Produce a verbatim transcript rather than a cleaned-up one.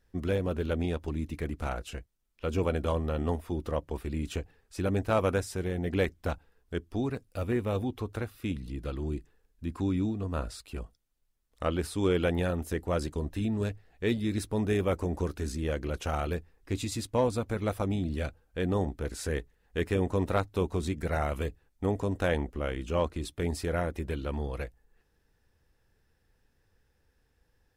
emblema della mia politica di pace. La giovane donna non fu troppo felice, si lamentava d'essere negletta, eppure aveva avuto tre figli da lui, di cui uno maschio. Alle sue lagnanze quasi continue, egli rispondeva con cortesia glaciale che ci si sposa per la famiglia e non per sé, e che un contratto così grave non contempla i giochi spensierati dell'amore.